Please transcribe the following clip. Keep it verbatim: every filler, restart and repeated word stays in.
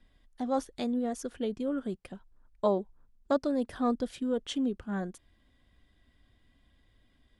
I was envious of Lady Ulrika. Oh, not on account of you or Jimmy Brand.